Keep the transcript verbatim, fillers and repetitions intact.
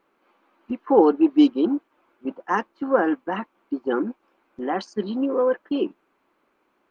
Before we begin with actual baptism, let's renew our creed.